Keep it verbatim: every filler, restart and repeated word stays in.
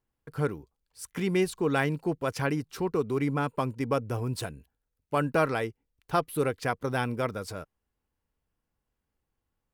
ट्र्याकहरू स्क्रिमेजको लाइनको पछाडि छोटो दुरीमा पङ्क्तिबद्ध हुन्छन्, पन्टरलाई थप सुरक्षा प्रदान गर्दछ।